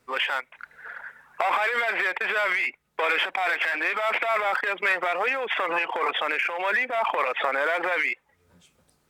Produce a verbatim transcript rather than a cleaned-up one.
باشند. آخرین وضعیت جوی: بارش پراکنده برف در برخی از محورهای استان‌های خراسان شمالی و خراسان رضوی.